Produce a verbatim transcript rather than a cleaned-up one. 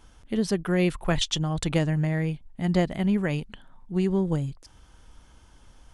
It is a grave question altogether, Mary, and at any rate we will wait.